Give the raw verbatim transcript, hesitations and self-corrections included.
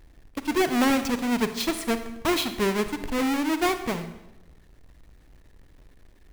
If you don't mind taking me to Chiswick, I should be able to pay you in a red bill.